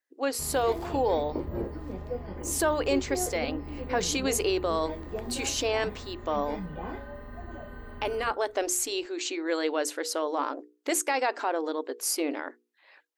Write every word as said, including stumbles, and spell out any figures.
Was so cool. So interesting how she was able to sham people and not let them see who she really was for so long. This guy got caught a little bit sooner.